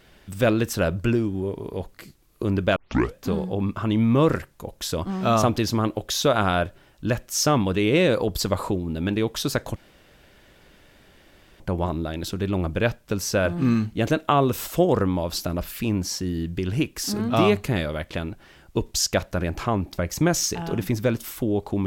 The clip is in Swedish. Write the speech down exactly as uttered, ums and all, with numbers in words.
väldigt sådär blue och under bältet och, och han är mörk också. Mm. Ja. Samtidigt som han också är lättsam och det är observationer men det är också så här korta one-liners och det är långa berättelser. Mm. Egentligen all form av stand-up finns i Bill Hicks mm. och det ja. kan jag verkligen uppskatta rent hantverksmässigt ja. och det finns väldigt få komiker